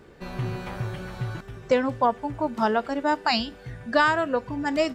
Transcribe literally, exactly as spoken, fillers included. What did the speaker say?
तेणु पप्पू को भल करबा पई गाँर लोक माने